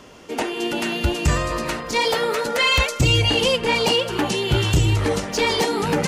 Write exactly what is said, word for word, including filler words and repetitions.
चलूं मैं तेरी गली, चलूं